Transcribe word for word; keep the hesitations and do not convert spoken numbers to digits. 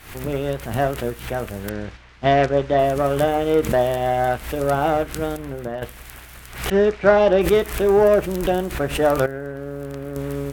with a helter skelter. Every devil and his best to outrun the rest, to try to get to Washington for shelter.